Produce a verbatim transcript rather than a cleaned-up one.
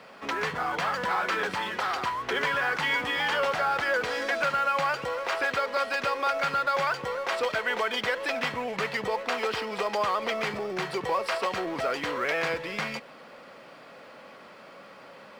So everybody get in the groove, make you buckle your shoes. I'm on me mood to bust some moves. Are you ready?